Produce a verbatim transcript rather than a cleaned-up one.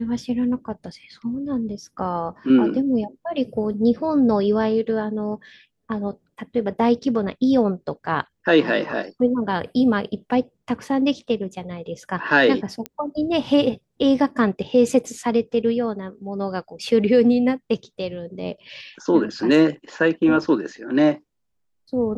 れは知らなかったです。そうなんですか。あ、でうん。もやっぱりこう、日本のいわゆるあの、あの、例えば大規模なイオンとか、はいあの、そはいはい。ういうのが今いっぱいたくさんできてるじゃないですか。はい。なんかそこにね、へ、映画館って併設されてるようなものがこう主流になってきてるんで、そうなんか、ですね。最近はね、そうですよね。そう、